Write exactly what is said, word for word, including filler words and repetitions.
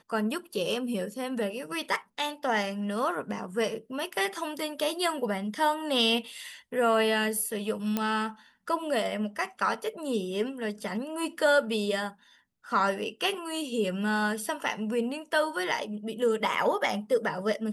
còn giúp chị em hiểu thêm về cái quy tắc an toàn nữa, rồi bảo vệ mấy cái thông tin cá nhân của bản thân nè, rồi à, sử dụng à, công nghệ một cách có trách nhiệm, rồi tránh nguy cơ bị à, khỏi bị các nguy hiểm à, xâm phạm quyền riêng tư với lại bị lừa đảo á bạn, tự bảo vệ mình